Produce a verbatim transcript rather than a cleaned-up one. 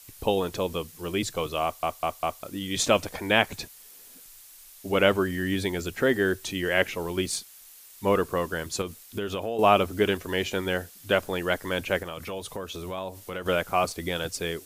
pull until the release goes off. off, off, off. You still have to connect whatever you're using as a trigger to your actual release motor program. So there's a whole lot of good information in there. Definitely recommend checking out Joel's course as well. Whatever that costs, again, I'd say